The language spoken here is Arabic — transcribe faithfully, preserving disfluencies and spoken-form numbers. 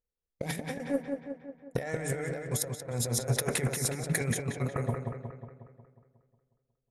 يعني مش مسلسل تركي بس ممكن نشوف.